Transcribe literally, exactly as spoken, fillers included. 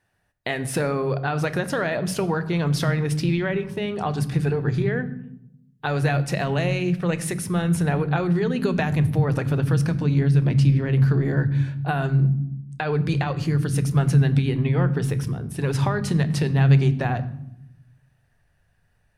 And so I was like, that's all right. I'm still working. I'm starting this T V writing thing. I'll just pivot over here. I was out to L A for like six months, and I would I would really go back and forth. Like for the first couple of years of my T V writing career, um, I would be out here for six months and then be in New York for six months. And it was hard to, to navigate that